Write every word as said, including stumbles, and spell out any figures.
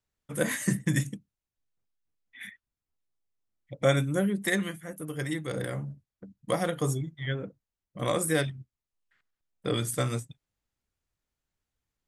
انا دماغي بترمي في حتت غريبة يا عم. بحر قزوين يا جدع. انا قصدي يعني. طب استنى استنى.